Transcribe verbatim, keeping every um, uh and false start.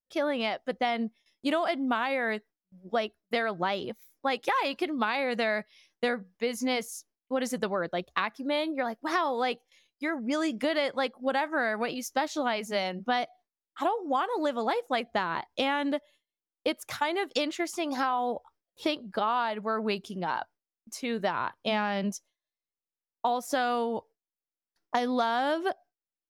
killing it, but then you don't admire like their life. Like, yeah, you can admire their their business, what is it, the word, like acumen. You're like, wow, like you're really good at like whatever, what you specialize in, but I don't want to live a life like that. And it's kind of interesting how, thank God, we're waking up to that. And also, I love